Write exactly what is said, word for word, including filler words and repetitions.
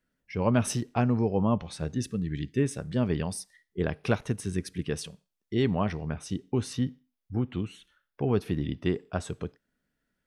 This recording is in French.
Je remercie à nouveau Romain pour sa disponibilité, sa bienveillance et la clarté de ses explications. Et moi, je vous remercie aussi, vous tous, pour votre fidélité à ce podcast.